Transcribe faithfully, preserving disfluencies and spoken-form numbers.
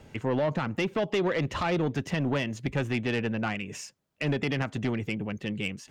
for a long time. They felt they were entitled to ten wins because they did it in the nineties, and that they didn't have to do anything to win ten games.